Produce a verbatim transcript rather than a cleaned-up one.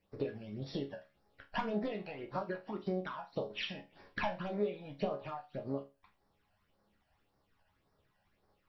的名字的。他们便给他的父亲打手势，看他愿意叫他什么。